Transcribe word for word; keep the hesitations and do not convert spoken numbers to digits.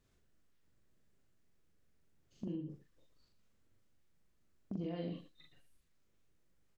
Mm, ya, ya.